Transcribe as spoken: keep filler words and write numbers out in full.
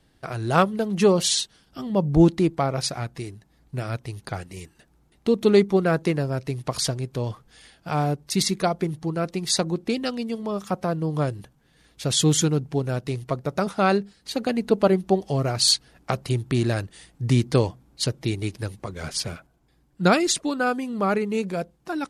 na alam ng Diyos ang mabuti para sa atin na ating kanin. Tutuloy po natin ang ating paksang ito at sisikapin po nating sagutin ang inyong mga katanungan sa susunod po nating pagtatanghal sa ganito pa rin pong oras at himpilan dito sa Tinig ng Pag-asa. Nais po naming marinig at talakayin